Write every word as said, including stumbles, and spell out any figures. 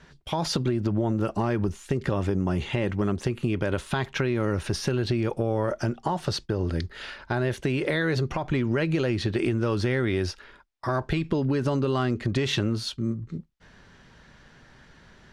possibly the one that I would think of in my head when I'm thinking about a factory or a facility or an office building. And if the air isn't properly regulated in those areas, are people with underlying conditions